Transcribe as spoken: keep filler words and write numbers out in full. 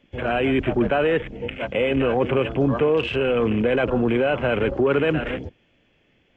Hay dificultades en otros puntos de la comunidad. Recuerden